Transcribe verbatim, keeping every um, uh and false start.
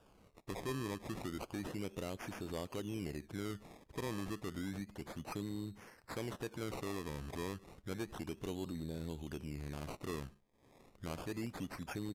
V poslední lekci si vyzkoušíme práci se základními rytmy, které můžete využít ke cvičení k samostatné sólové hře nebo při doprovodu jiného hudebního nástroje. Následující cvičení